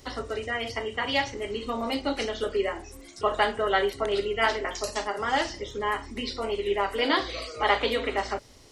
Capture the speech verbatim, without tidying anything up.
las autoridades sanitarias en el mismo momento que nos lo pidan. Por tanto, la disponibilidad de las Fuerzas Armadas es una disponibilidad plena para aquello que las